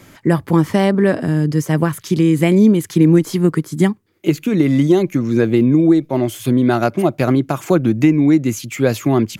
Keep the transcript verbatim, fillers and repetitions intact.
leurs points faibles, euh, de savoir ce qui les anime et ce qui les motive au quotidien. Est-ce que les liens que vous avez noués pendant ce semi-marathon a permis parfois de dénouer des situations un petit